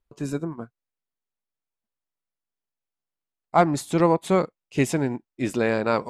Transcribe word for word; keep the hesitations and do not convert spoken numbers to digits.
İzledin mi? Abi mister Robot'u kesin in- izle yani abi.